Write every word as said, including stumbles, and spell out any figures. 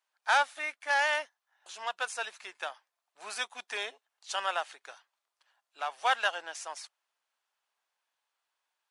Africa, je m'appelle Salif Keita. Vous écoutez Channel Africa, la voix de la Renaissance.